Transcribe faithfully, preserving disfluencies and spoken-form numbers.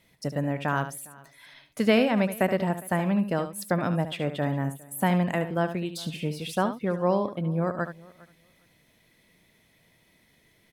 in their jobs. Today, I'm excited to have Simon Gilks from Ometria join us. Simon, I would love for you to introduce yourself, your role, and your organization.